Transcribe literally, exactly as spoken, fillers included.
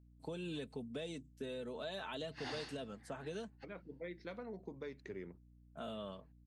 كل كوبايه رقاق عليها كوبايه لبن، صح كده؟ عليها كوبايه لبن وكوبايه كريمه. اه